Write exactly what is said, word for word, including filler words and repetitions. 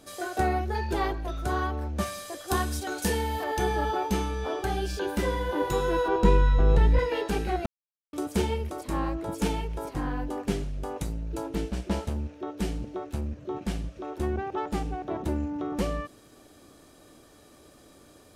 The bird looked at the clock. The clock struck two. Away she flew. Hickory dickory, tick tock, tick tock.